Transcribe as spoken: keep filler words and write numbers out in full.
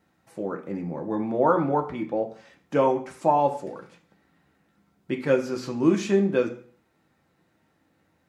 for it anymore, where more and more people don't fall for it. Because the solution does,